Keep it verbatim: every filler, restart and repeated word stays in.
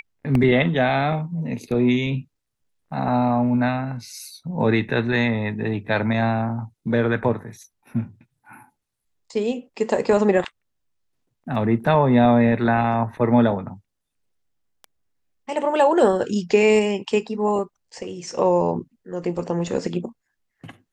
Bien, ya estoy a unas horitas de dedicarme a ver deportes. Sí, ¿qué, ta- qué vas a mirar? Ahorita voy a ver la Fórmula Uno. Ah, la Fórmula Uno. ¿Y qué, qué equipo seguís? ¿O no te importa mucho ese equipo?